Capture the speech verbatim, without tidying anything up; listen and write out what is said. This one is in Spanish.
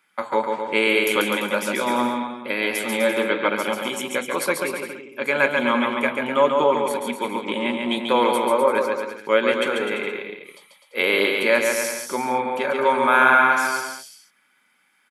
eh, su alimentación, eh, su nivel de preparación física, cosa que acá en Latinoamérica no todos los equipos lo tienen, ni todos los jugadores, por el hecho de eh, que es como que algo más